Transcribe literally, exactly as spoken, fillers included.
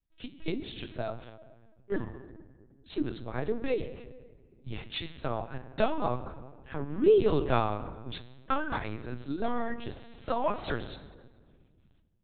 She pinched herself. She was wide awake, yet she saw a dog, a real dog, with eyes as large as saucers.